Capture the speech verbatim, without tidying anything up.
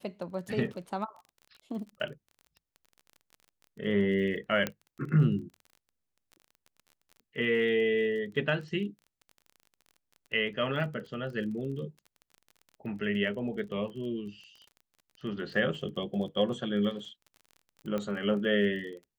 Perfecto, pues estoy dispuesta, vamos. Vale. Eh, a ver. Eh, ¿qué tal si eh, cada una de las personas del mundo cumpliría como que todos sus, sus deseos, o todo, como todos los anhelos, los anhelos de,